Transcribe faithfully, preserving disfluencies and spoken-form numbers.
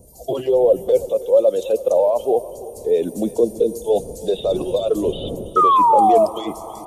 Julio, Alberto, a toda la mesa de trabajo, eh, muy contento de saludarlos, pero sí también muy